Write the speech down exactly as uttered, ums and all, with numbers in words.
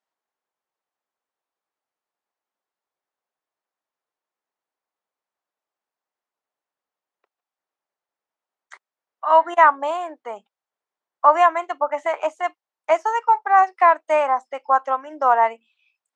Obviamente, obviamente, porque ese, ese, eso de comprar carteras de cuatro mil dólares